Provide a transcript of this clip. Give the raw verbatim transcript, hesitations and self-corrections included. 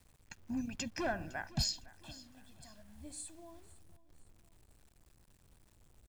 We meet again, Max. Can we get out of this one?